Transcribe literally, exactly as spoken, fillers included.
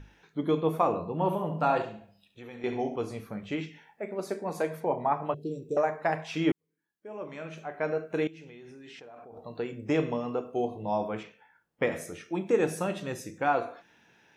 do que eu estou falando. Uma vantagem de vender roupas infantis é que você consegue formar uma clientela cativa, pelo menos a cada três meses, e tirar, portanto, aí demanda por novas peças. O interessante nesse caso